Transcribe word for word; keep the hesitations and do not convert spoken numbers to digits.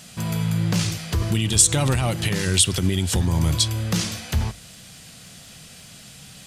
when you discover how it pairs with a meaningful moment.